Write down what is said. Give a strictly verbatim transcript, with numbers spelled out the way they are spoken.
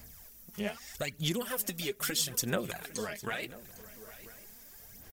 Yeah. Like, you don't have to be a Christian to know that. Right. Right?